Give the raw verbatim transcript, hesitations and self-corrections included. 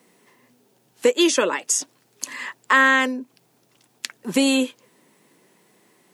the Israelites. And the